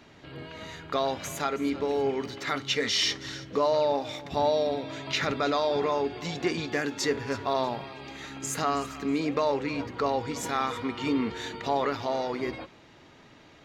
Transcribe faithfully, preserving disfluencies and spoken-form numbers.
گاه سر می برد ترکش، گاه پا، کربلا را دیده ای در جبهه ها. سخت می بارید گاهی سهمگین پاره های